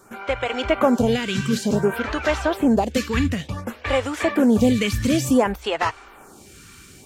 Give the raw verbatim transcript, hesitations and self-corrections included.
Te permite controlar e incluso reducir tu peso sin darte cuenta. Reduce tu nivel de estrés y ansiedad.